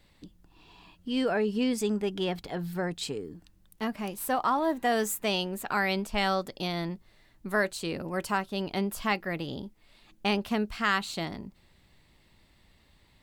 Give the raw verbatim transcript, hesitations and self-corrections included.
You are using the gift of virtue. Okay, so all of those things are entailed in virtue. We're talking integrity and compassion.